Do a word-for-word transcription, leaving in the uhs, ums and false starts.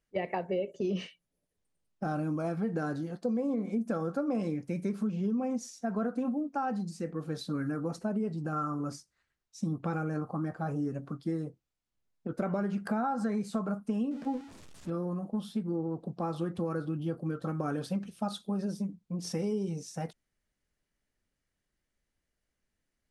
e acabei aqui. Caramba, é verdade. Eu também, então, eu também eu tentei fugir, mas agora eu tenho vontade de ser professor, né? Eu gostaria de dar aulas, sim, em paralelo com a minha carreira, porque eu trabalho de casa e sobra tempo. Eu não consigo ocupar as oito horas do dia com o meu trabalho. Eu sempre faço coisas em, em seis, sete.